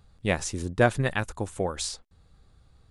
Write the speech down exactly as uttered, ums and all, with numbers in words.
Yes, he's a definite ethical force.